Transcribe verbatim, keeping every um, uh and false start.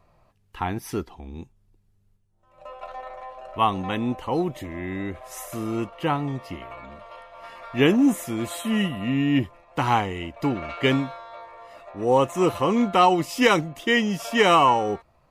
谭嗣同。望门头指思张俭，人死须臾待杜根。我自横刀向天笑，